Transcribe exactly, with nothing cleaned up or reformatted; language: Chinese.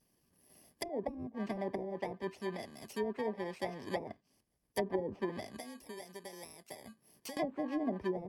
但我爸妈平常都把我抓不出门嘛，除了做核酸以外都不会出门，但是突然就被拉走。这个司机很突然，